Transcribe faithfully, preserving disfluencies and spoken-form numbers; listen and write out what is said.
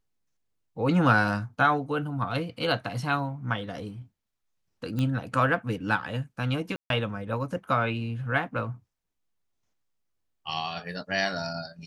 Ủa nhưng mà tao quên không hỏi, ý là tại sao mày lại tự nhiên lại coi Rap Việt lại á? Tao nhớ trước đây là mày đâu có thích coi rap đâu. Ờ thì thật ra là ngày